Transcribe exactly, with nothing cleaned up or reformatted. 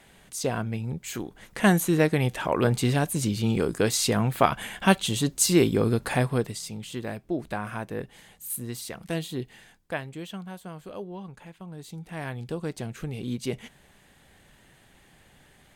假民主看似在跟你讨论，其实他自己已经有一个想法，他只是借由一个开会的形式来布达他的思想，但是感觉上他虽然说、啊、我很开放的心态啊，你都可以讲出你的意见，